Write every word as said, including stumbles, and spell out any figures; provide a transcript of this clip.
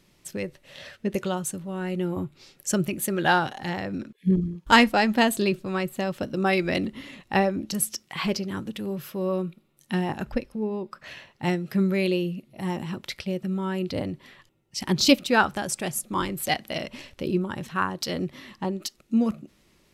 with with a glass of wine or something similar. Um, mm. I find personally for myself at the moment, um, just heading out the door for uh, a quick walk um, can really uh, help to clear the mind and and shift you out of that stressed mindset that that you might have had, and and more